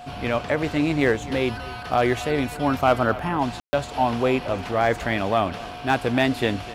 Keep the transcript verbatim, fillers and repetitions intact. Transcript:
You know, everything in here is made, uh, you're saving four and five hundred pounds just on weight of drivetrain alone. Not to mention